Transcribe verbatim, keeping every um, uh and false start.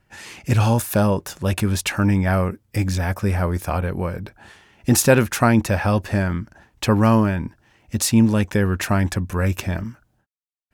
It all felt like it was turning out exactly how we thought it would. Instead of trying to help him, to Rowan, it seemed like they were trying to break him.